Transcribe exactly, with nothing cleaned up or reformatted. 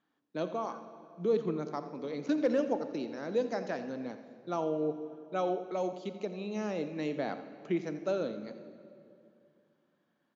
แล้วก็ด้วยทุนทรัพย์ของตัวเองซึ่งเป็นเรื่องปกตินะเรื่องการจ่ายเงินเนี่ยเราเราเราคิดกันง่ายๆในแบบพรีเซนเตอร์อย่างเงี้ย